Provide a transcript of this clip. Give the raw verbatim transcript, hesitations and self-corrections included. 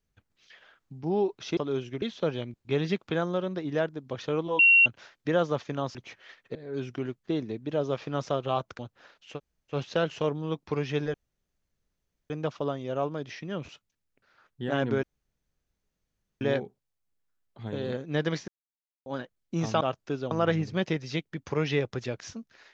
Bu şey özgürlüğü soracağım. Gelecek planlarında ileride başarılı olan biraz da finansal e, özgürlük değil de biraz da finansal rahatlık, so- sosyal sorumluluk projelerinde falan yer almayı düşünüyor musun? Yani Yani böyle bu hani e, ne demek istediğim, o ne? İnsan an, arttığı zaman onlara hizmet edecek bir proje yapacaksın.